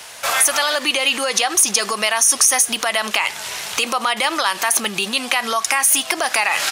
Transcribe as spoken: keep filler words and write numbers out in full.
Setelah lebih dari dua jam, si jago merah sukses dipadamkan. Tim pemadam lantas mendinginkan lokasi kebakaran.